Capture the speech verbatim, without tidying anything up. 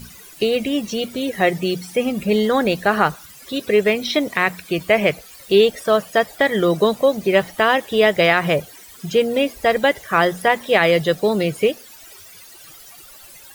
ADGP Hardeep Singh Dhillon ने कहा कि प्रिवेंशन एक्ट के तहत एक सौ सत्तर लोगों को गिरफ्तार किया गया है, जिनमें सरबत खालसा के आयोजकों में से